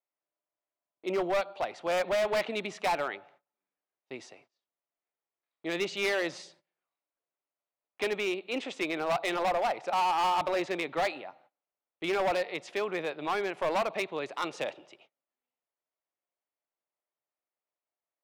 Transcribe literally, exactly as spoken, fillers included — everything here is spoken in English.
In your workplace, where, where, where can you be scattering these seeds? You know, this year is going to be interesting in a lot, in a lot of ways. I, I believe it's going to be a great year. But you know what it's filled with at the moment for a lot of people is uncertainty.